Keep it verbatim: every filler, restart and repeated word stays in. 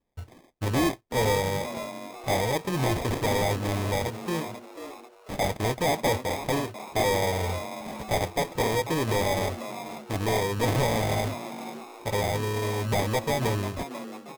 Jadi eh, saya tuh masuk dalam luar tuh artinya tuh apa ya, kan kalau startup kayaknya tuh udah udah udah terlalu banyak lah dan